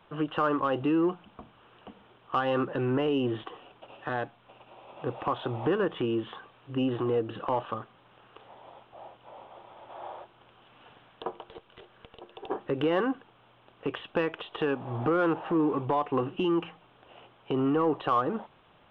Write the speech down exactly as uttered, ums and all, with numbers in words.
Every time I do, I am amazed at the possibilities these nibs offer. Again, expect to burn through a bottle of ink in no time.